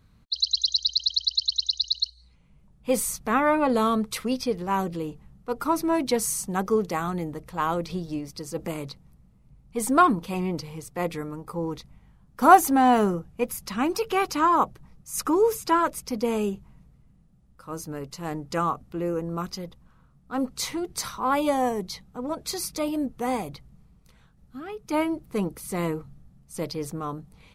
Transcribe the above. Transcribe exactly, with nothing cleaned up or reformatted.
His sparrow alarm tweeted loudly, but Cosmo just snuggled down in the cloud he used as a bed. His mum came into his bedroom and called, "Cosmo, it's time to get up. School starts today." Cosmo turned dark blue and muttered, "I'm too tired. I want to stay in bed." "I don't think so," said his mum.